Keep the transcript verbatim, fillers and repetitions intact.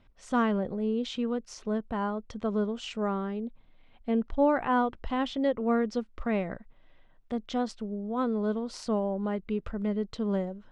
Silently she would slip out to the little shrine and pour out passionate words of prayer that just one little soul might be permitted to live.